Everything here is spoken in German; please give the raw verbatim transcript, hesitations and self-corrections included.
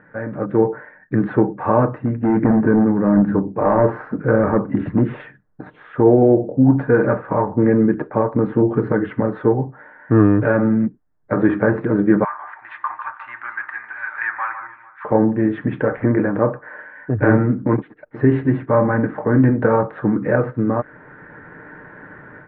Also in so Partygegenden oder in so Bars äh, habe ich nicht so gute Erfahrungen mit Partnersuche, sage ich mal so. Mhm. Ähm, also ich weiß nicht, also wir waren oft nicht kompatibel mit den äh, ehemaligen Frauen, die ich mich da kennengelernt habe. Mhm. Ähm, und tatsächlich war meine Freundin da zum ersten Mal